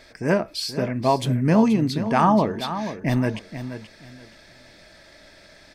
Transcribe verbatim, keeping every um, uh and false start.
this that involves millions of dollars, and the and the